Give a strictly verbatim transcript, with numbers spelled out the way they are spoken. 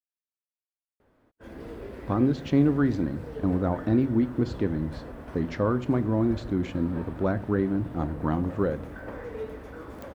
Upon this chain of reasoning, and without any weak misgivings, they charged my growing escutcheon with a black raven on a ground of red.